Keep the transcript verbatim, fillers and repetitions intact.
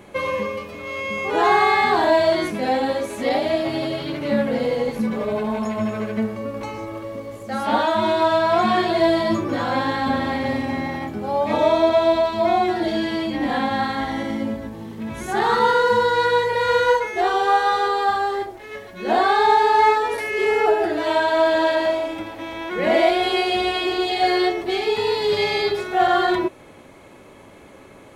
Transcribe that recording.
Christ the Savior is born. Silent night, holy night, Son of God, love's pure light, radiant beams from